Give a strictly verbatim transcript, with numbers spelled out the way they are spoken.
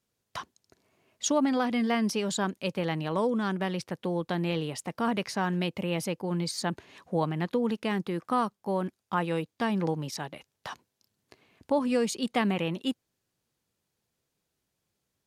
Suomenlahden länsiosa etelän ja lounaan välistä tuulta neljästä kahdeksaan metriä sekunnissa. Huomenna tuuli kääntyy kaakkoon, ajoittain lumisadetta. Pohjois-Itämeren it-